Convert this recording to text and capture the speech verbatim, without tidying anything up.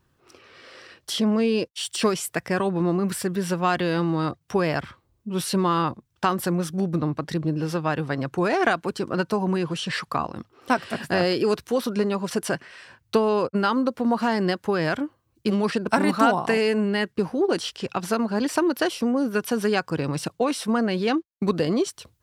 Чи ми щось таке робимо? Ми собі заварюємо пуер з усіма танцями з бубном потрібні для заварювання пуера, а потім до того ми його ще шукали. Так, так, так. І от посуд для нього все це. То нам допомагає не пуер, і може допомагати не пігулочки, а взагалі саме це, що ми за це заякорюємося. Ось в мене є буденність,